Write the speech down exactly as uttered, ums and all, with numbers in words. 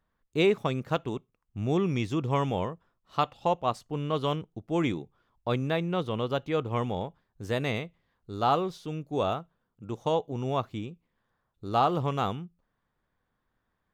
এই সংখ্যাটোত মূল মিজো ধৰ্মৰ সাত শ পঁচপন্ন জন উপৰিও অন্যান্য জনজাতীয় ধৰ্ম যেনে লালচুংকুৱা দুশ ঊনোআশী, লালহনাম